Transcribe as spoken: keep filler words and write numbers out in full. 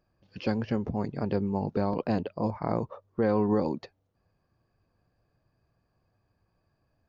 A junction point on the Mobile and Ohio Railroad.